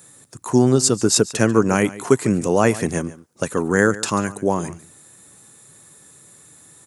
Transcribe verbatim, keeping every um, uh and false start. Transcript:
The coolness of the September night quickened the life in him like a rare tonic wine.